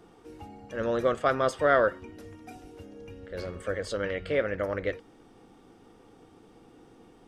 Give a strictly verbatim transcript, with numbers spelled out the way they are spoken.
And I'm only going five miles per hour. Because I'm freaking swimming in a cave and I don't want to get